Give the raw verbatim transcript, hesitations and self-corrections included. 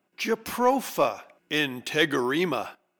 Japrofa integerrima.